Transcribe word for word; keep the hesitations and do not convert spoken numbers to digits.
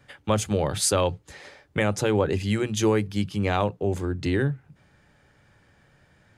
much more. So, man, I'll tell you what, if you enjoy geeking out over deer,